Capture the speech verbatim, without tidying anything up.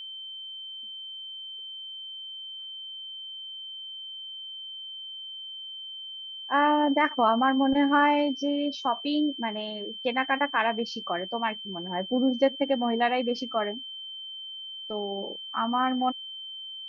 আহ দেখো, আমার মনে হয় যে শপিং মানে কেনাকাটা কারা বেশি করে, তোমার কি মনে হয়? পুরুষদের থেকে মহিলারাই বেশি করেন। তো আমার মনে